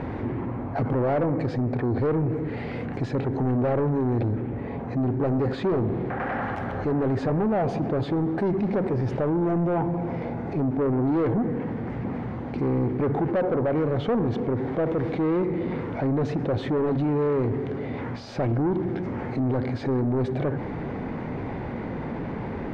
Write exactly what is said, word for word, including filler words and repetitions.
aprobaron, que se introdujeron, que se recomendaron en el, en el plan de acción. Y analizamos la situación crítica que se está viviendo en Pueblo Viejo, que preocupa por varias razones. Preocupa porque hay una situación allí de salud en la que se demuestra